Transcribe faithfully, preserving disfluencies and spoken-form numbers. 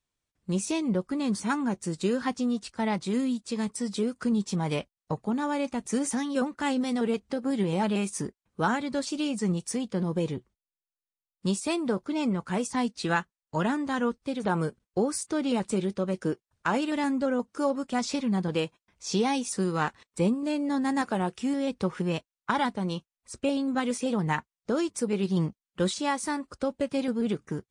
にせんろくねんさんがつじゅうはちにちからじゅういちがつじゅうくにちまで行われた通算よんかいめのレッドブルエアレースワールドシリーズについて述べる。にせんろくねんの開催地はオランダ・ロッテルダム、オーストリア・ツェルトベク、アイルランド・ロック・オブ・キャシェルなどで、試合数は前年のななからきゅうへと増え、新たにスペイン・バルセロナ、ドイツ・ベルリン、ロシア・サンクトペテルブルク、